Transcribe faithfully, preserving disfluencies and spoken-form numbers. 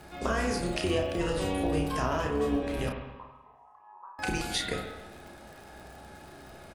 Mais do que apenas um comentário ou uma opinião, crítica.